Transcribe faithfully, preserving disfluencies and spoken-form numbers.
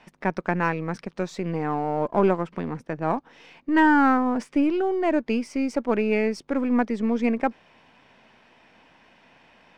το κανάλι μας, και αυτός είναι ο, ο λόγος που είμαστε εδώ, να στείλουν ερωτήσεις, απορίες, προβληματισμούς, γενικά